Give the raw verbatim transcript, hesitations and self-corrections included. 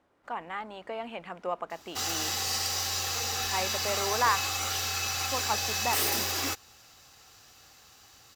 ก่อนหน้านี้ก็ยังเห็นทำตัวปกติดีใครจะไปรู้ล่ะพวกเขาคิดแบบนั้น